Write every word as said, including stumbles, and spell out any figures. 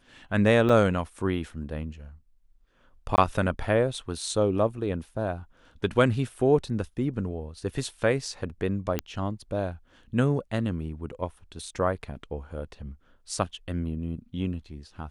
and they alone are free from danger. Parthenopaeus was so lovely and fair, that when he fought in the Theban wars, if his face had been by chance bare, no enemy would offer to strike at or hurt him, such immunities hath